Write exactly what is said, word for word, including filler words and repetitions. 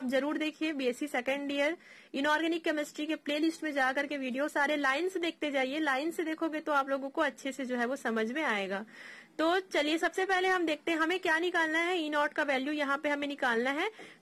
जरूर देखिए। BSc second year inorganic chemistry के प्लेलिस्ट में जाकर के वीडियो सारे लाइन से देखते जाइए। लाइन से देखोगे तो आप लोगों को अच्छे से जो है वो समझ में आएगा। तो चलिए सबसे पहले हम देखते हैं हमें क्या निकालना है। ई नॉट का वैल्यू यहाँ पे हमें निकालना है।